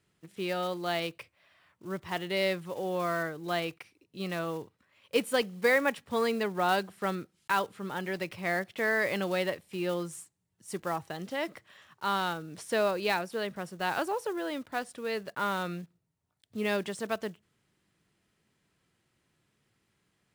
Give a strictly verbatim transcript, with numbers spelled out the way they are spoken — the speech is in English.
feel like repetitive or like, you know, it's like very much pulling the rug from out from under the character in a way that feels super authentic. Um, so yeah, I was really impressed with that. I was also really impressed with, um, you know, just about the